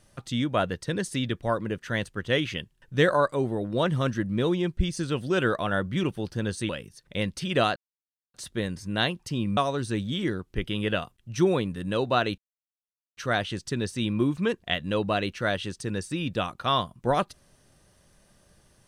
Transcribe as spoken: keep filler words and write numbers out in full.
Brought to you by the Tennessee Department of Transportation. There are over one hundred million pieces of litter on our beautiful Tennessee ways, and T DOT spends nineteen dollars a year picking it up. Join the Nobody Trashes Tennessee movement at nobody trashes tennessee dot com. Brought